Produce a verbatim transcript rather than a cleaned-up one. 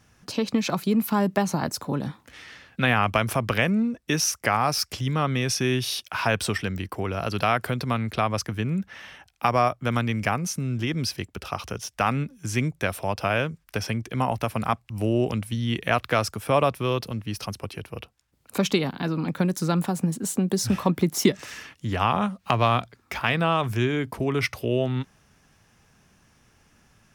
Technisch auf jeden Fall besser als Kohle. Naja, beim Verbrennen ist Gas klimamäßig halb so schlimm wie Kohle. Also da könnte man klar was gewinnen. Aber wenn man den ganzen Lebensweg betrachtet, dann sinkt der Vorteil. Das hängt immer auch davon ab, wo und wie Erdgas gefördert wird und wie es transportiert wird. Verstehe. Also man könnte zusammenfassen, es ist ein bisschen kompliziert. Ja, aber keiner will Kohlestrom